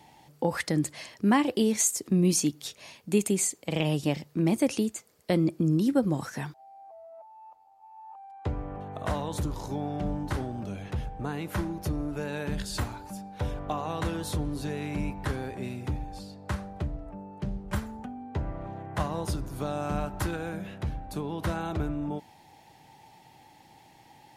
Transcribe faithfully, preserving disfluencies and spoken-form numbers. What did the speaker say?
ochtend. Maar eerst muziek. Dit is Reiger met het lied Een Nieuwe Morgen. Als de grond onder mijn voeten wegzakt, alles onzeker is. Als het water tot aan mijn mond